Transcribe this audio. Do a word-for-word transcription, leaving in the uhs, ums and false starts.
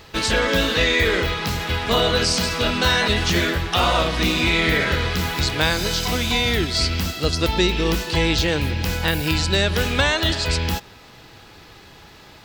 Polis is the manager of the year. He's managed for years, loves the big occasion, and he's never managed